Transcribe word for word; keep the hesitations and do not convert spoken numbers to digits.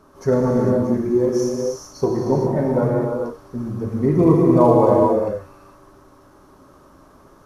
turn on your G P S so we don't end up in the middle of nowhere.